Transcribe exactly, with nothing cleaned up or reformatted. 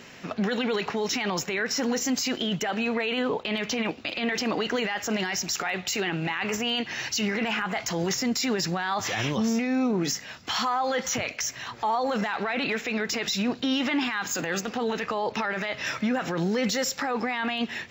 really, really cool channels there to listen to. E W Radio, Entertainment, Entertainment Weekly, that's something I subscribe to in a magazine. So you're going to have that to listen to as well. It's endless. News, politics, all of that right at your fingertips. You even have, so there's the political part of it. You have religious programming,